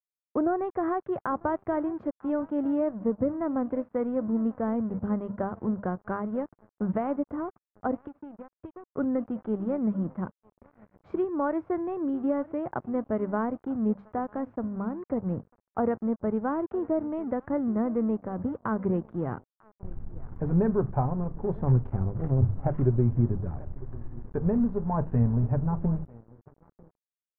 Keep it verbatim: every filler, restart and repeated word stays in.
उन्होंने कहा कि आपातकालीन शक्तियों के लिए विभिन्न मंत्री स्तरीय भूमिकाएं निभाने का उनका कार्य वैध था और किसी व्यक्तिगत उन्नति के लिए नहीं था। श्री मॉरिसन ने मीडिया से अपने परिवार की निजता का सम्मान करने और अपने परिवार के घर में दखल न देने का भी आग्रह किया। As a member of Parliament, of course I'm accountable and I'm happy to be here today. But members of my family have nothing